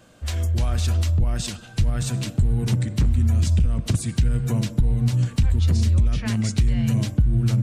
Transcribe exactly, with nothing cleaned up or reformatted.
Washa, washa, washa kikoro, kitungi na strap, usitoe kwa mkono. Niko kwenye club na mademu na wakula.